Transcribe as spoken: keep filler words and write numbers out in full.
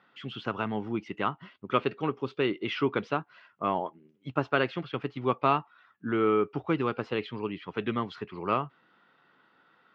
ce ça vraiment vous et cetera. Donc là, en fait, quand le prospect est chaud comme ça, alors, il passe pas à l'action parce qu'en fait, il voit pas le pourquoi il devrait passer à l'action aujourd'hui. Parce qu'en fait, demain, vous serez toujours là.